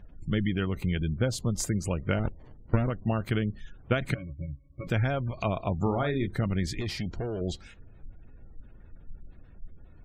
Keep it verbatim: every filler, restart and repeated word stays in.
Maybe they're looking at investments, things like that, product marketing, that kind of thing. But to have a, a variety of companies issue polls